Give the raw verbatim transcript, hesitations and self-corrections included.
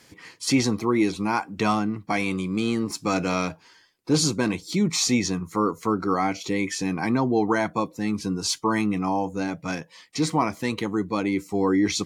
Season three is not done by any means, but uh, this has been a huge season for, for Garage Takes, and I know we'll wrap up things in the spring and all of that, but just want to thank everybody for your support.